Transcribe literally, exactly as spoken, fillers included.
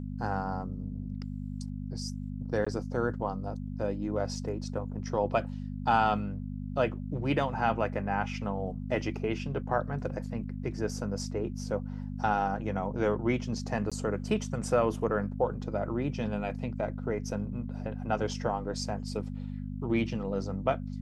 Um, there's, there's a third one that the U S states don't control, but um, like we don't have like a national education department that I think exists in the States. So, uh, you know, the regions tend to sort of teach themselves what are important to that region. And I think that creates an, another stronger sense of regionalism. But